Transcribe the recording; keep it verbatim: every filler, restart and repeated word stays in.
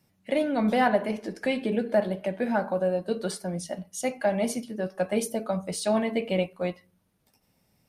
Ring on peale tehtud kõigi luterlike pühakodade tutvustamisel, sekka on esitletud ka teiste konfessioonide kirikuid.